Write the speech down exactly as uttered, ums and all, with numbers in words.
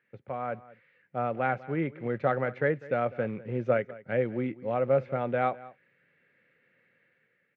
this pod uh, last week, and we were talking about trade stuff, and he's like, hey, we a lot of us found out